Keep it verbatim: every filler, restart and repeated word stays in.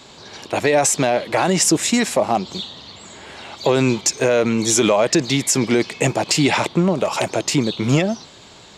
Da wäre erstmal gar nicht so viel vorhanden. Und ähm, diese Leute, die zum Glück Empathie hatten und auch Empathie mit mir,